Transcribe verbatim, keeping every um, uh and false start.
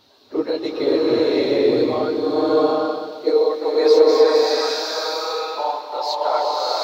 to dedicate